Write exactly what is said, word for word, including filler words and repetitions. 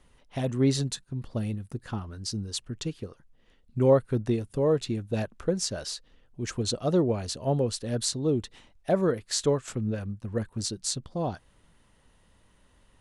had reason to complain of the commons in this particular, nor could the authority of that princess, which was otherwise almost absolute, ever extort from them the requisite supply.